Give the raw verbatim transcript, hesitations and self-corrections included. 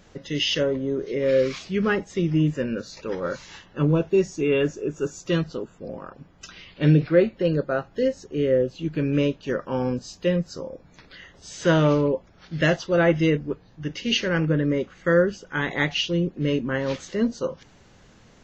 to show you is, you might see these in the store, and what this is, it's a stencil form. And the great thing about this is you can make your own stencil. So that's what I did with the t-shirt I'm going to make first. I actually made my own stencil.